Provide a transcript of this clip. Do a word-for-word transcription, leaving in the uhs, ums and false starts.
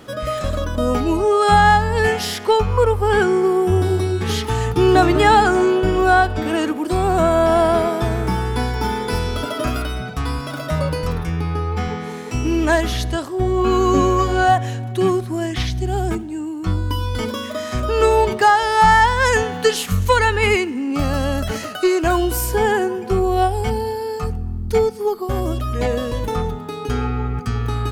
Como as, como orvalhos na minha alma a querer bordar, nesta rua tudo é estranho, nunca antes fora minha, e não sendo a tudo agora.